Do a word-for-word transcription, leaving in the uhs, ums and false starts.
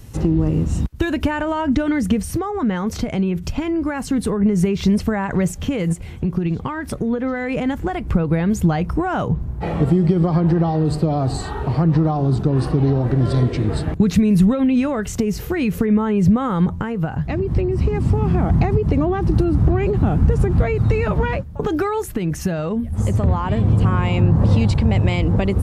ways. Through the catalog, donors give small amounts to any of ten grassroots organizations for at-risk kids, including arts, literary, and athletic programs like ROW. If you give one hundred dollars to us, one hundred dollars goes to the organizations. Which means ROW New York stays free for Imani's mom, Iva. Everything is here for her. Everything. All I have to do is bring her. That's a great deal, right? Well, the girls think so. Yes. It's a lot of time, huge commitment, but it's